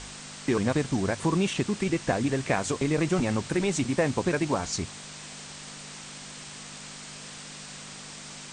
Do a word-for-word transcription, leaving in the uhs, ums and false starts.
In apertura fornisce tutti i dettagli del caso e le regioni hanno tre mesi di tempo per adeguarsi.